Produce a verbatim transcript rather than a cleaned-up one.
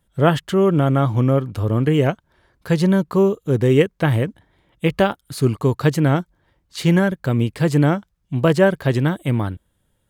ᱨᱟᱥᱴᱨᱚ ᱱᱟᱱᱟᱦᱩᱱᱟᱹᱨ ᱫᱷᱚᱨᱚᱱ ᱨᱮᱭᱟᱜ ᱠᱷᱟᱡᱱᱟ ᱠᱚ ᱟᱹᱫᱟᱹᱭ ᱮᱫ ᱛᱟᱦᱮᱸᱫ, ᱮᱴᱟᱜ ᱥᱩᱞᱠᱚ ᱠᱷᱟᱡᱱᱟ, ᱪᱷᱤᱱᱟᱹᱨ ᱠᱟᱹᱢᱤ ᱠᱷᱟᱡᱱᱟ, ᱵᱟᱡᱟᱨ ᱠᱷᱟᱡᱱᱟ ᱮᱢᱟᱱ ᱾